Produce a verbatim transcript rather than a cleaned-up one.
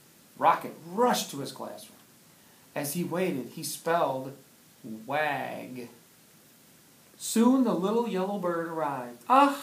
Rocket rushed to his classroom. As he waited, he spelled wag. Soon the little yellow bird arrived. Ah!